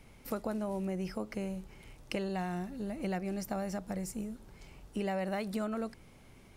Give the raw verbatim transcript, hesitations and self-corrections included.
Fue cuando me dijo que, que la, la, el avión estaba desaparecido. Y la verdad yo no lo